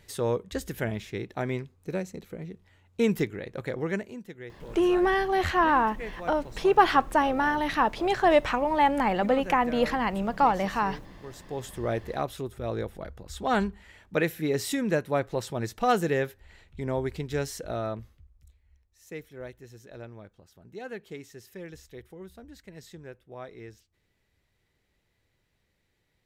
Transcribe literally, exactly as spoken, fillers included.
so just differentiate I mean did I say differentiate integrate okay we're gonna integrate ดีมากเลยค่ะเออพี่ประทับใจมากเลยค่ะพี่ไม่เคยไปพักโรงแรมไหนแล้วบริการดีขนาดนี้มาก่อนเลยค่ะ we're supposed to write the absolute value of y plus one but if we assume that y plus one is positive you know we can just um, safely write this as ln y plus one the other case is fairly straightforward so I'm just going to assume that y is